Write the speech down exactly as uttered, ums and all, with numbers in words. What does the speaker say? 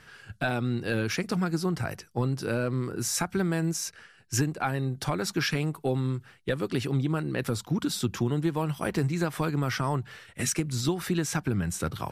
Ähm, äh, schenk doch mal Gesundheit. Und ähm, Supplements sind ein tolles Geschenk, um ja wirklich, um jemandem etwas Gutes zu tun. Und wir wollen heute in dieser Folge mal schauen, es gibt so viele Supplements da drauf.